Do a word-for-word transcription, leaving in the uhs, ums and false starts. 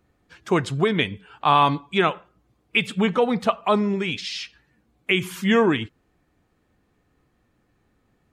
towards women, um, you know, it's we're going to unleash a fury